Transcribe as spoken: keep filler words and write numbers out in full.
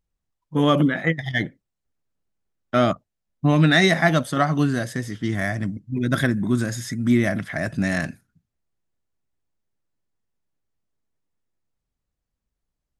هو من اي حاجه. اه، هو من اي حاجه بصراحه جزء اساسي فيها، يعني البطوله دخلت بجزء اساسي كبير يعني في حياتنا يعني.